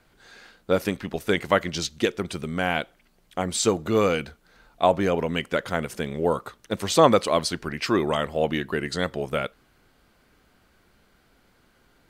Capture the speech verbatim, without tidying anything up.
I think people think if I can just get them to the mat, I'm so good, I'll be able to make that kind of thing work. And for some, that's obviously pretty true. Ryan Hall would be a great example of that.